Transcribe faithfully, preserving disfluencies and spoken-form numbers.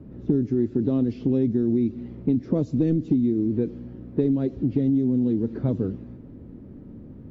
surgery for Donna Schlager. We entrust them to you that they might genuinely recover.